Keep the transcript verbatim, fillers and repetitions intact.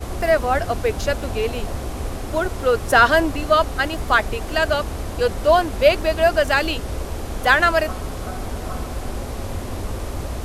कितरे व्हड अपेक्षा तुगेली, पूण प्रोत्साहन दिवप आनी फाटीक लागप ह्यो दोन वेगवेगळ्यो गजाली, जाणा मरे.